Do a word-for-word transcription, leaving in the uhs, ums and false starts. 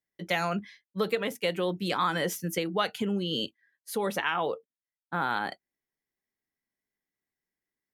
down, look at my schedule, be honest, and say, what can we source out uh,